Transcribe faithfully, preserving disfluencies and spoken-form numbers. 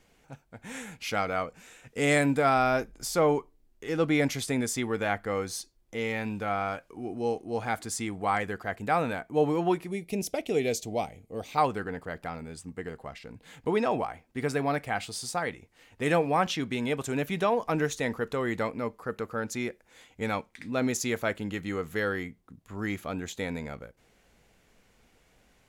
Shout out. And uh, so it'll be interesting to see where that goes. And uh, we'll we'll have to see why they're cracking down on that. Well, we, we can speculate as to why or how they're going to crack down on this is the bigger question. But we know why, because they want a cashless society. They don't want you being able to. And if you don't understand crypto or you don't know cryptocurrency, you know, let me see if I can give you a very brief understanding of it.